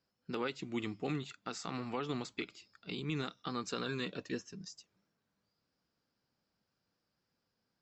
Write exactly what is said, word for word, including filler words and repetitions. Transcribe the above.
Давайте будем помнить о самом важном аспекте, а именно о национальной ответственности.